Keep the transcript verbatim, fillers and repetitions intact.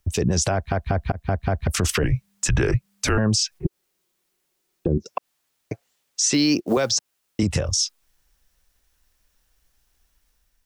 fitness dot com for free today. Terms. See website details.